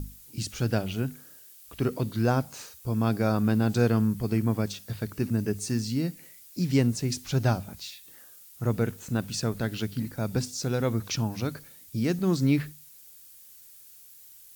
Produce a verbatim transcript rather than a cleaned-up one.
i sprzedaży, który od lat pomaga menadżerom podejmować efektywne decyzje i więcej sprzedawać. Robert napisał także kilka bestsellerowych książek i jedną z nich